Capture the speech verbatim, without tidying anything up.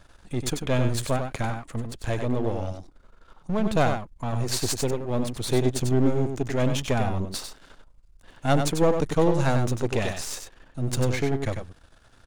He took down his flat cap from its peg on the wall, and went out, while his sister at once proceeded to remove the drenched garments, and to rub the cold hands of the guest until she recovered.